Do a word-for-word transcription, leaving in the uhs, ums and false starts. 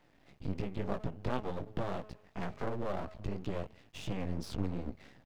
He did give up a double, but after a walk did get Shannon swinging.